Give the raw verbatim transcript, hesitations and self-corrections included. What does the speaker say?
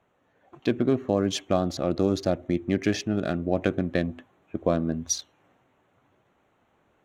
Typical forage plants are those that meet nutritional and water content requirements.